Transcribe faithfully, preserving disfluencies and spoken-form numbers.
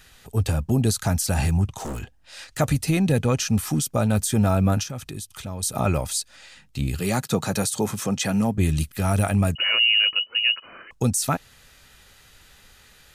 unter Bundeskanzler Helmut Kohl. Kapitän der deutschen Fußballnationalmannschaft ist Klaus Allofs. Die Reaktorkatastrophe von Tschernobyl liegt gerade einmal und zwei